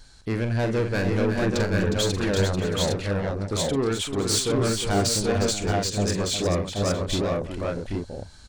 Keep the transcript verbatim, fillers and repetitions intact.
Even had there been no pretenders to carry on the cult, the Stuarts would still have passed the history as much loved by the people.